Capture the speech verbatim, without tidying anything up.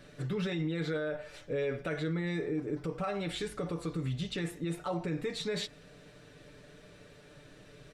W dużej mierze, e, także my e, totalnie wszystko to, co tu widzicie, jest, jest autentyczne.